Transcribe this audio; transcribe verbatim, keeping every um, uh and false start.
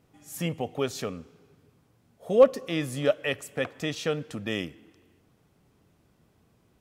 Simple question. What is your expectation today?